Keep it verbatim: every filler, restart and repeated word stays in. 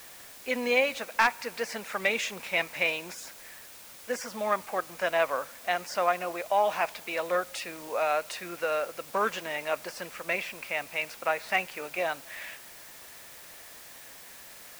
In the age of active disinformation campaigns, this is more important than ever, and so I know we all have to be alert to, uh, to the, the burgeoning of disinformation campaigns, but I thank you again